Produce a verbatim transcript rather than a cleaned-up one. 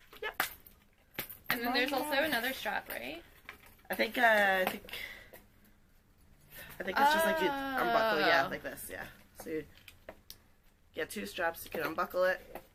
Yep. And then there's also another strap, right? I think, uh, I think, I think it's oh. just like you unbuckle, yeah, like this, yeah. So you get two straps, you can unbuckle it,